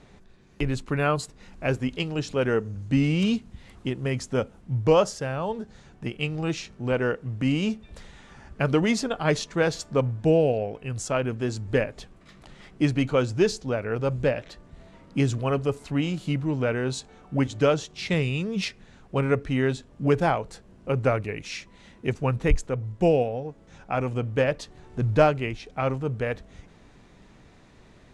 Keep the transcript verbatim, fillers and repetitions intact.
It is pronounced as the English letter B. It makes the B sound, the English letter B. And the reason I stress the ball inside of this bet is because this letter, the bet, is one of the three Hebrew letters which does change when it appears without a dagesh. If one takes the ball out of the bet, the dagesh out of the bet,